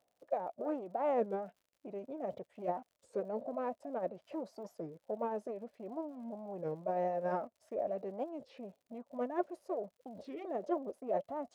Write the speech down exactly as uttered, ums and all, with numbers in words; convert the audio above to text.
Ka ɓoye baya ma idan ina tafiya sannan kuma tana da kyau sosai kuma zai rufe mun mummunan baya na. Sai aladen nan ya ce ni kuma na fi so in ji ina jan wutsiya ta.